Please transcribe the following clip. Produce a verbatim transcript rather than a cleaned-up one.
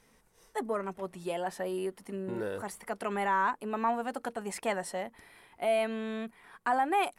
δεν μπορώ να πω ότι γέλασα ή ότι την ναι. ευχαριστήκα τρομερά. Η μαμά μου βέβαια το καταδιασκέδασε. Ε, αλλά ναι,